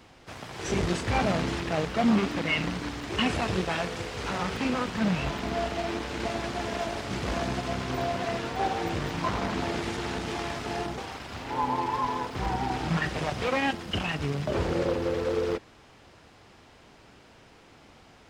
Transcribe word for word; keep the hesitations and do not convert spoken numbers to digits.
Si buscaves quelcom diferent, has arribat a la fi del camí. Matadepera Ràdio.